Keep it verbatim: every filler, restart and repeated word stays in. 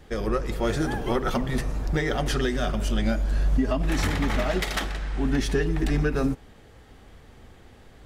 Oder? Ich weiß nicht, haben die, nee, haben schon länger, haben schon länger. Die haben das so geteilt und das stellen wir immer dann